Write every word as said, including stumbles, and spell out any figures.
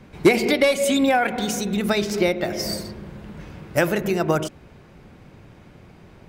Yesterday, seniority signifies status. Everything about